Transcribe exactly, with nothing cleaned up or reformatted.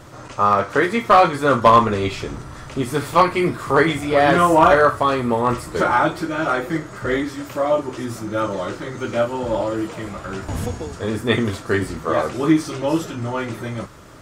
Uh, Crazy Frog is an abomination. He's a fucking crazy-ass, you know terrifying monster. To add to that, I think Crazy Frog is the devil. I think the devil already came to Earth. And his name is Crazy Frog. Yeah, well, he's the most annoying thing.